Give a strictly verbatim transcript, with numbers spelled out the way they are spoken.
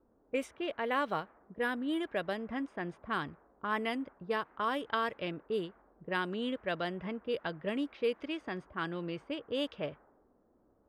इसके अलावा ग्रामीण प्रबंधन संस्थान, आनंद या आई आर एम ए ग्रामीण प्रबंधन के अग्रणी क्षेत्रीय संस्थानों में से एक है।